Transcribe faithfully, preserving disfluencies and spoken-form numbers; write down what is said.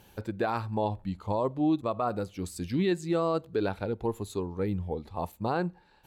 ده ماه بیکار بود و بعد از جستجوی زیاد بالاخره پروفسور رینهولد هافمن